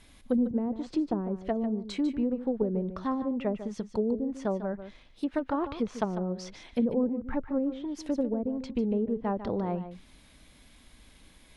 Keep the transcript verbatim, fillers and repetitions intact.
When his Majesty's eyes fell on the two beautiful women clad in dresses of gold and silver, he forgot his sorrows and ordered preparations for the wedding to be made without delay.